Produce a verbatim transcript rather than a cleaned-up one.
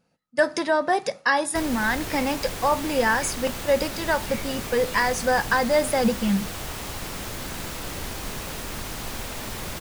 Doctor Robert Eisenman connect Oblias with protector of the people as were other Zadikim.